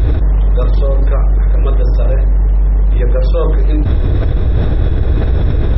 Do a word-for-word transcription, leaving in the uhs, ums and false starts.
garsoorka maxkamadda sare iyo garsoorka in